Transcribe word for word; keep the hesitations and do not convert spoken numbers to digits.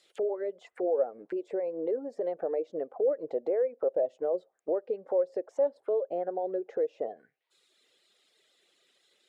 Forage Forum, featuring news and information important to dairy professionals working for successful animal nutrition.